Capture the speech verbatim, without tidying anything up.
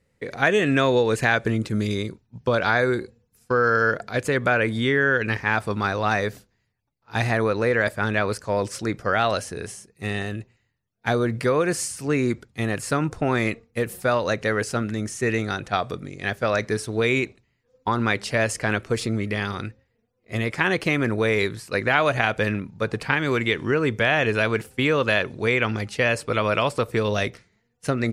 I didn't know what was happening to me, but I, for I'd say about a year and a half of my life, I had what later I found out was called sleep paralysis. And I would go to sleep, and at some point, it felt like there was something sitting on top of me. And I felt like this weight on my chest kind of pushing me down. And it kind of came in waves. Like that would happen, but the time it would get really bad is I would feel that weight on my chest, but I would also feel like something